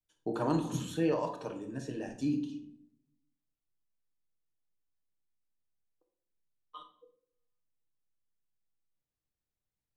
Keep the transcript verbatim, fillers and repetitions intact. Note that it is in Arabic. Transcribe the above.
وكمان خصوصية اكتر للناس اللي هتيجي.